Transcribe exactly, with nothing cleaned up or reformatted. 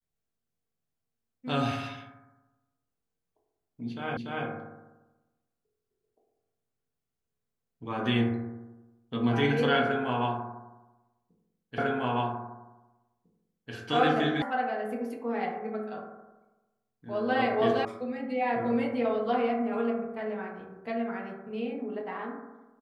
آه مش عارف مش عارف. وبعدين، طب ما تيجي نتفرج على وبعدين الفيلم مع بعض. الفيلم مع بعض. اختار خلاص الفيلم. هتفرج على سيكو سيكو هيعجبك قوي. يا والله رب والله يطلع. كوميديا كوميديا والله يا ابني، هقول لك بيتكلم عن ايه. بيتكلم عن اتنين ولاد عم